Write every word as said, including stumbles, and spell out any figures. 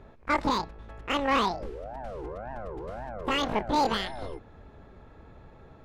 Okay, I'm ready. Time for payback.